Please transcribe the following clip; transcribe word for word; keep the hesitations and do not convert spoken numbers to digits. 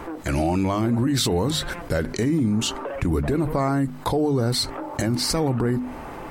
an online resource that aims to identify, coalesce, and celebrate